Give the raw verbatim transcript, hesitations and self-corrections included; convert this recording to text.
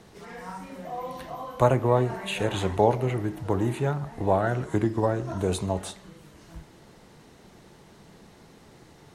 Paraguay shares a border with Bolivia, while Uruguay does not.